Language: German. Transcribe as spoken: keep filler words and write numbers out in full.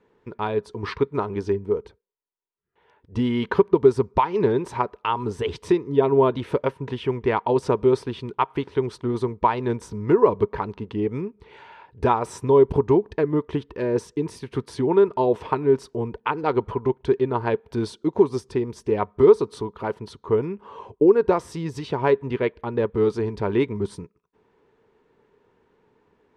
als umstritten angesehen wird. Die Kryptobörse Binance hat am sechzehnten Januar die Veröffentlichung der außerbörslichen Abwicklungslösung Binance Mirror bekannt gegeben. Das neue Produkt ermöglicht es Institutionen, auf Handels- und Anlageprodukte innerhalb des Ökosystems der Börse zugreifen zu können, ohne dass sie Sicherheiten direkt an der Börse hinterlegen müssen.